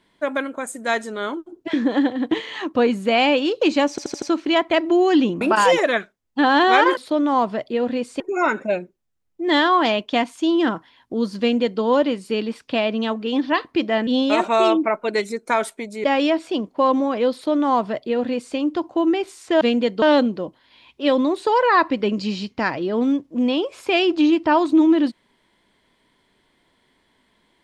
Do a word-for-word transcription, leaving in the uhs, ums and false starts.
Trabalhando com a cidade, não. Pois é, e já so- sofri até bullying. Básico. Mentira! Ah, Olha, sou nova. Eu recebo. conta. Não, é que assim, ó, os vendedores, eles querem alguém rápida. E Aham, assim, para poder digitar os pedidos. daí assim, como eu sou nova, eu recém tô começando, vendedorando. Eu não sou rápida em digitar. Eu n- nem sei digitar os números